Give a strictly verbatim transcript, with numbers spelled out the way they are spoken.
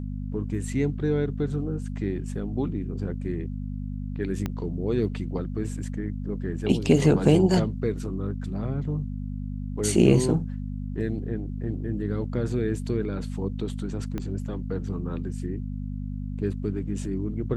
porque siempre va a haber personas que sean bullies, o sea, que, que les incomode o que igual pues es que lo que Y decíamos, que se información tan ofendan. personal, claro. Por Sí, ejemplo, eso. en, en, en, en llegado caso de esto de las fotos, todas esas cuestiones tan personales, ¿sí? Que después de que se divulgue,